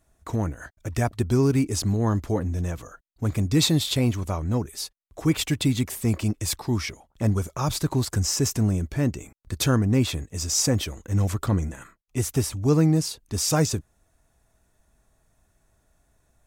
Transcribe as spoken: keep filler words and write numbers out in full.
Corner, adaptability is more important than ever. When conditions change without notice, quick strategic thinking is crucial. And with obstacles consistently impending, determination is essential in overcoming them. It's this willingness, decisive...